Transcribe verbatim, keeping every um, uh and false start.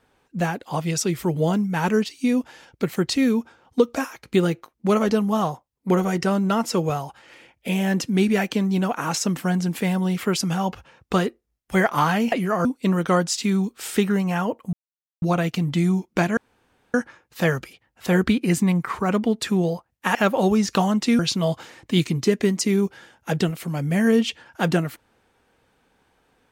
that obviously for one, matter to you, but for two, look back, be like, what have I done well? What have I done not so well? And maybe I can, you know, ask some friends and family for some help, but where I, you're in regards to figuring out what I can do better, therapy. Therapy is an incredible tool I have always gone to personal that you can dip into. I've done it for my marriage. I've done it for